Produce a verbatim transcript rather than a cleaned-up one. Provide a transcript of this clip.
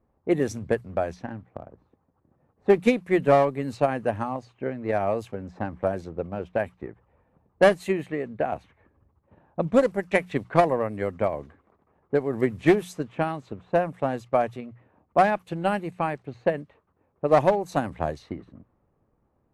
it isn't bitten by sandflies. So keep your dog inside the house during the hours when sandflies are the most active. That's usually at dusk. And put a protective collar on your dog that will reduce the chance of sandflies biting by up to ninety-five percent for the whole sandfly season.